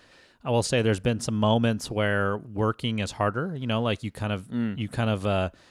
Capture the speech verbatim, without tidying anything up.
I will say there's been some moments where working is harder, you know, like you kind of, mm. you kind of, uh,